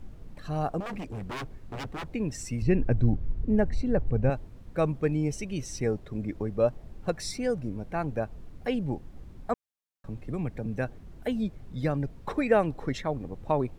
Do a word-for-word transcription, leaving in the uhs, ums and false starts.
ꯊꯥ ꯑꯃꯒꯤ ꯑꯣꯏꯕ ꯔꯤꯄꯣꯔꯇꯤꯡ ꯁꯤꯖꯟ ꯑꯗꯨ ꯅꯛꯁꯤꯜꯂꯛꯄꯗ ꯀꯝꯄꯅꯤ ꯑꯁꯤꯒꯤ ꯁꯦꯜ-ꯊꯨꯝꯒꯤ ꯑꯣꯏꯕ ꯍꯛꯁꯦꯜꯒꯤ ꯃꯇꯥꯡꯗ ꯑꯩꯕꯨ ꯑꯃ ꯐꯪꯈꯤꯕ ꯃꯇꯝꯗ ꯑꯩ ꯌꯥꯝꯅ ꯈꯣꯏꯔꯥꯡ ꯈꯣꯏꯁꯥꯎꯅꯕ ꯐꯥꯎꯏ ꯫